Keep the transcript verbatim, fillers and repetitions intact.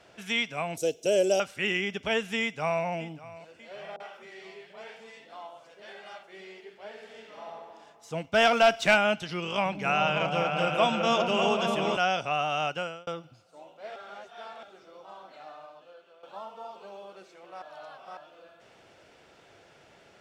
Président, c'était la fille du président. Son père la tient toujours en garde devant Bordeaux de sur la rade. Son père la tient toujours en garde devant Bordeaux de sur la rade.